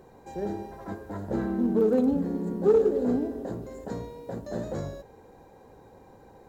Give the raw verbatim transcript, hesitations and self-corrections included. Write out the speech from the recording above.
Было не было не